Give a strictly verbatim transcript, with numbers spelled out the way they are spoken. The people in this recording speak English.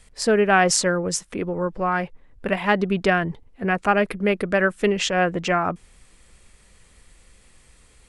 "So did I, sir," was the feeble reply, "but it had to be done, and I thought I could make a better finish out of the job."